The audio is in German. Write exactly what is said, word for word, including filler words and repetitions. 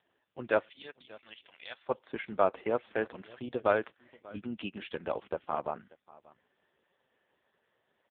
Und da vier in Richtung Erfurt zwischen Bad Hersfeld und Friedewald liegen Gegenstände auf der Fahrbahn.